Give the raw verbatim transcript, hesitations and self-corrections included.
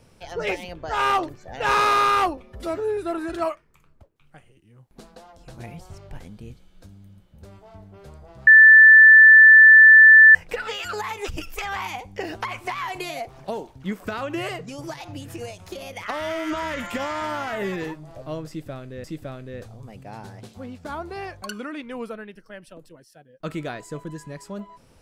I'm Please, a no! No! No, no, no, no! I hate you. Okay, where is this button, dude? Come here, you led me to it! I found it! Oh, you found it? You led me to it, kid. Oh my god! Oh, he found it. He found it. Oh my gosh. Wait, he found it? I literally knew it was underneath the clamshell too. I said it. Okay, guys. So for this next one,